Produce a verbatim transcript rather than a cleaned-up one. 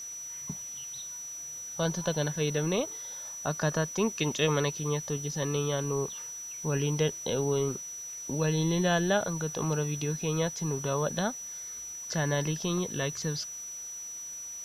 wantoota kana fayyadamnee akkaataatti qincee mana keenyatti hojjetannee nyaannu waliin waliin ilaalla. Hanga xumura viidiyoo keenyaatti nu daawwadhaa. Chaanaalii keenya like subscribe